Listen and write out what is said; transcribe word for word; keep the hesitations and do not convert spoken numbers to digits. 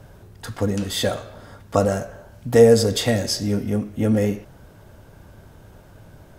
to put in the show. But uh, there's a chance you, you, you may